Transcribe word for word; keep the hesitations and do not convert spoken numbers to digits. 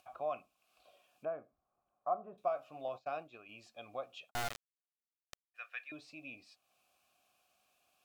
back on. Now, I'm just back from Los Angeles, in which I did a video series